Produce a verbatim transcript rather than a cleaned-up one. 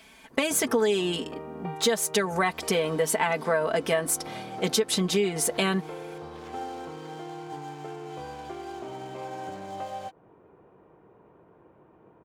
basically just directing this aggro against Egyptian Jews. And